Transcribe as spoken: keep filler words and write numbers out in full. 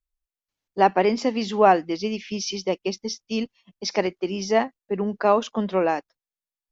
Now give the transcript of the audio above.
L'aparença visual dels edificis d'aquest estil es caracteritza per un caos controlat.